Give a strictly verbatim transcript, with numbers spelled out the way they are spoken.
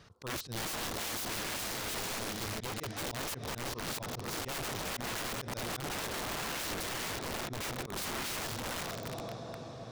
first and second. You're looking at entrepreneurs all together. You're looking at the